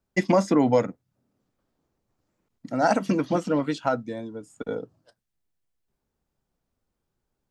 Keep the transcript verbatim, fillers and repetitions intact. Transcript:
في مصر وبره. انا عارف ان في مصر مفيش حد يعني، بس